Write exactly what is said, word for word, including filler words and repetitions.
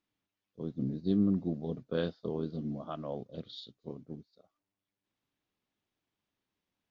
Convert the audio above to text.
Doeddwn i ddim yn gwybod beth oedd yn wahanol ers y tro diwethaf.